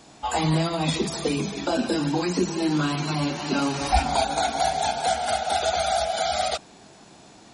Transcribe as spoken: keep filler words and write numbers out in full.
I know I should sleep, but the voices in my head go...